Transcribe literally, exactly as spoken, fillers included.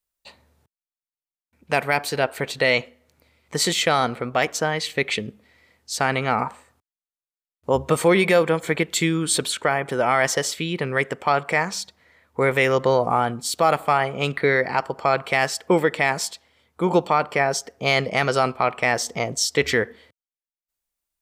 That wraps it up for today. This is Sean from Bite Sized Fiction, signing off. Well, before you go, don't forget to subscribe to the R S S feed and rate the podcast. We're available on Spotify, Anchor, Apple Podcast, Overcast, Google Podcast, and Amazon Podcast, and Stitcher.